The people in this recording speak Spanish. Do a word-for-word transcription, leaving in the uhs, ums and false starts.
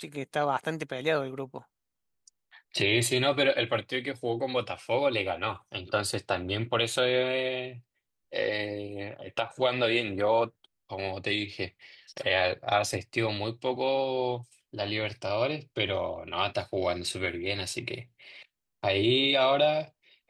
sí que está bastante peleado el grupo. Sí, sí, no, pero el partido que jugó con Botafogo le ganó. Entonces también por eso eh, eh, está jugando bien. Yo, como te dije, eh, ha asistido muy poco la Libertadores, pero no, está jugando súper bien. Así que ahí ahora.